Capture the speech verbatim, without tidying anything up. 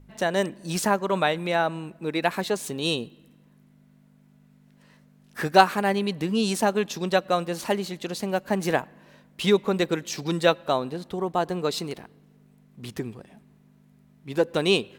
자는 이삭으로 말미암으리라 하셨으니 그가 하나님이 능히 이삭을 죽은 자 가운데서 살리실 줄을 생각한지라 비유컨대 그를 죽은 자 가운데서 도로 받은 것이니라. 믿은 거예요. 믿었더니